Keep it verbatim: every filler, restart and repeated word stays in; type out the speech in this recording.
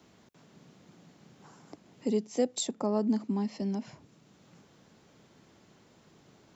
рецепт шоколадных маффинов